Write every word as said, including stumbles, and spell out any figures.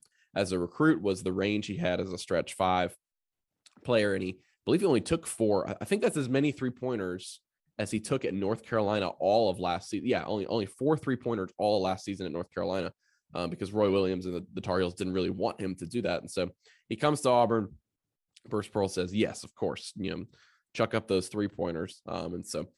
as a recruit was the range he had as a stretch five player. And he, I believe he only took four. I think that's as many three pointers as he took at North Carolina all of last season. Yeah, only, only four three pointers all of last season at North Carolina um, because Roy Williams and the, the Tar Heels didn't really want him to do that. And so he comes to Auburn. Bruce Pearl says, yes, of course, you know, chuck up those three pointers. Um, and so